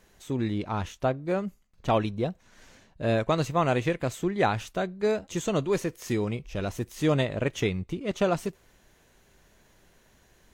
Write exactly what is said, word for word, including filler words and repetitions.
sugli hashtag. Ciao Lidia. Eh, quando si fa una ricerca sugli hashtag ci sono due sezioni, c'è la sezione recenti e c'è la sezione